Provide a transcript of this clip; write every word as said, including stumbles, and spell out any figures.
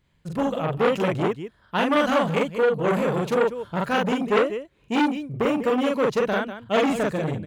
Facebook update ᱞᱟᱹᱜᱤᱫ ᱟᱭᱢᱟ ᱫᱷᱟᱣ ᱦᱮᱡ ᱠᱚ ᱵᱚᱲᱦᱮ ᱦᱚᱪᱚ ᱟᱠᱟᱫᱤᱧ ᱛᱮ ᱤᱧ ᱵᱮᱝᱠ ᱠᱟᱹᱢᱤᱭᱟᱹ ᱠᱚ ᱪᱮᱛᱟᱱ ᱟᱹᱲᱤᱥ ᱟᱠᱟᱱᱟᱹᱧ ᱾